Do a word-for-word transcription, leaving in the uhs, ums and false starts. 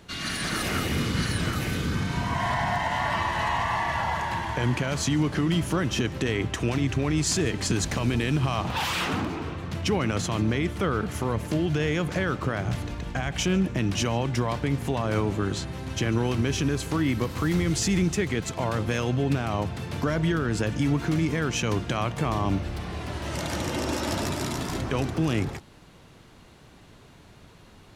M C A S Iwakuni Friendship Day twenty twenty-six is coming in hot. Join us on May third for a full day of aircraft, action, and jaw-dropping flyovers. General admission is free, but premium seating tickets are available now. Grab yours at iwakuni airshow dot com. Don't blink.